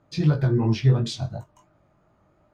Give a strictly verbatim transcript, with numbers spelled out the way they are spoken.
i la tecnologia avançada.